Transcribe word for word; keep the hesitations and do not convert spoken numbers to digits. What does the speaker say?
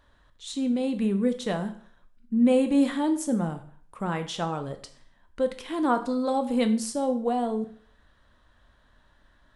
"She may be richer, may be handsomer," cried Charlotte, "but cannot love him so well."